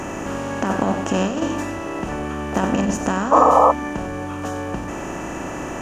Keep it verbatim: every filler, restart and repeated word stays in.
tap OK, tap install.